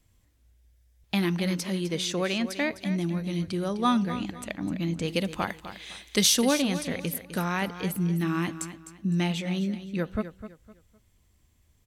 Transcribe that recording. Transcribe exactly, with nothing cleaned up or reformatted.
And I'm going to tell you the short answer, and then we're going to do a longer answer, and we're going to dig it apart. The short answer is God is not measuring your progress.